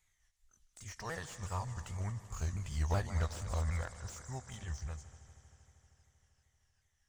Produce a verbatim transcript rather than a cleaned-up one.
Die steuerlichen Rahmenbedingungen prägen die jeweiligen nationalen Märkte für Immobilienfinanzierung.